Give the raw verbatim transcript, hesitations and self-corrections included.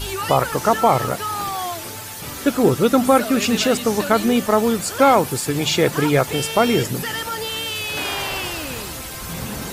Парк Кокопарра. Так вот, в этом парке очень часто в выходные проводят скауты, совмещая приятное с полезным.